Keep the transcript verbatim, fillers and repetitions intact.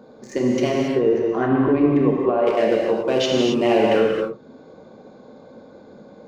Sentence is I'm going to apply as a professional narrator.